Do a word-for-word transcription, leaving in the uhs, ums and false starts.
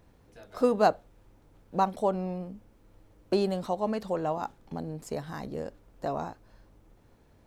คือแบบบางคนปีหนึ่งเขาก็ไม่ทนแล้วอะมันเสียหายเยอะแต่ว่า